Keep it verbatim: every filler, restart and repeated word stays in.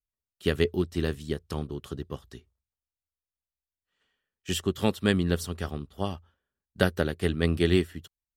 qui avait ôté la vie à tant d'autres déportés. Jusqu'au trente mai mille neuf cent quarante-trois, date à laquelle Mengele fut